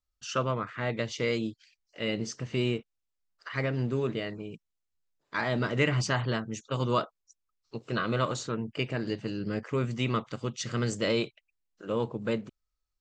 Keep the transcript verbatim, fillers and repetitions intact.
تشربها مع حاجة شاي، آه، نسكافيه، حاجة من دول يعني. ع- مقاديرها سهلة، مش بتاخد وقت. ممكن أعملها أصلا، الكيكة اللي في الميكرويف دي ما بتاخدش خمس دقايق، اللي هو كوباية دي.